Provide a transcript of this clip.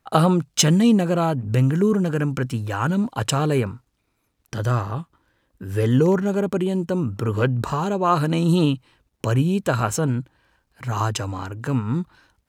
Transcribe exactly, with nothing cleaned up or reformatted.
अहं चेन्नैनगरात् बेङ्गळूरुनगरं प्रति यानम् अचालयम्, तदा वेल्लोर्नगरपर्यन्तं बृहद्भारवाहनैः परीतः सन् राजमार्गम्